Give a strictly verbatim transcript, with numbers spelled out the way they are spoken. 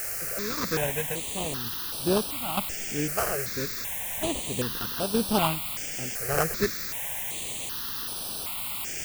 Created a song, built it up, revised it, tested it at every point, and corrected it.